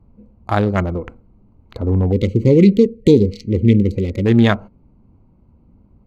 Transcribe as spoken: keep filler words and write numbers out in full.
al ganador. Cada uno vota a su favorito, todos los miembros de la academia